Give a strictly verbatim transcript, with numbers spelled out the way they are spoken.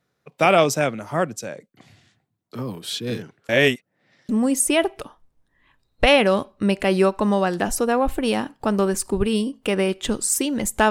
I thought I was having a heart attack. Oh, shit. Hey. Muy cierto. Pero me cayó como baldazo de agua fría cuando descubrí que de hecho sí me estaba